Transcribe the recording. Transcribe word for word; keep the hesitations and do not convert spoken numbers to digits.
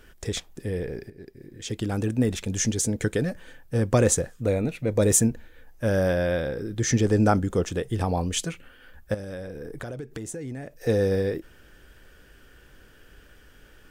teş, e, şekillendirdiğine ilişkin düşüncesinin kökeni e, Bares'e dayanır ve Bares'in e, düşüncelerinden büyük ölçüde ilham almıştır. E, Garabet Bey ise yine e,